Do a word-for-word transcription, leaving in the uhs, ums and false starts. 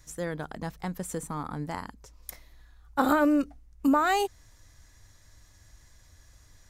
Is there enough emphasis on, on that? Um, my